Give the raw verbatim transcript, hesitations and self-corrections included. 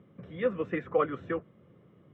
Você escolhe o seu